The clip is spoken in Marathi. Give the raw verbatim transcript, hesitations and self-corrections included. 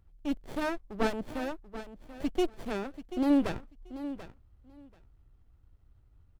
इच्छा वांछा चिकित्सा निंदा निंदा